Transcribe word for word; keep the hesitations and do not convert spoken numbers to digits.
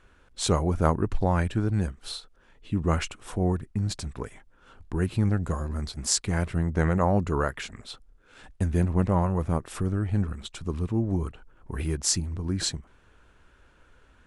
So, without reply to the nymphs, he rushed forward instantly, breaking their garlands and scattering them in all directions, and then went on without further hindrance to the little wood where he had seen Bellissima.